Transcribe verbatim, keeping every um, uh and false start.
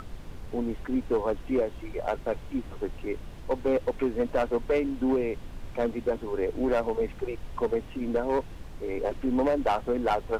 un iscritto qualsiasi al partito, perché ho, be- ho presentato ben due candidature, una come, iscritto, come sindaco eh, al primo mandato e l'altra